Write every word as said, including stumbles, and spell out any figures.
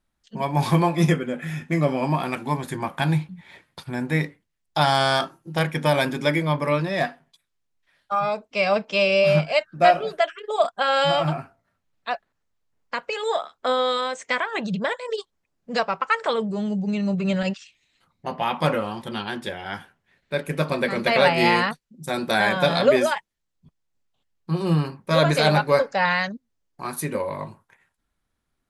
Ngomong-ngomong, iya bener. Ini ngomong-ngomong anak gue mesti makan nih. Nanti eh, ntar kita lanjut lagi ngobrolnya ya. Oke, oke. Eh, ntar dulu, Ntar. ntar dulu. Eh, eh, tapi lu eh, sekarang lagi di mana nih? Nggak apa-apa kan kalau gue ngubungin-ngubungin lagi? Nggak apa-apa dong, tenang aja. Ntar kita kontak-kontak Santai lah lagi, ya. santai. Ntar Eh, lu, abis, lu, mm ntar lu abis masih ada anak gue waktu kan? masih dong.